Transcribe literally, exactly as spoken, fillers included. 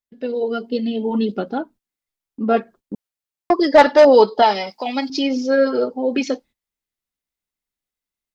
पे होगा कि नहीं वो नहीं पता, बट के घर पे होता है, कॉमन चीज हो भी सकती